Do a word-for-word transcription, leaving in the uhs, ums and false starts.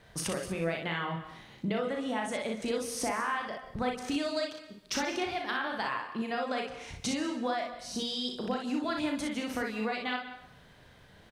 towards me right now. Know that he has it and feel sad, like feel like, try to get him out of that, you know, like do what he, what you want him to do for you right now.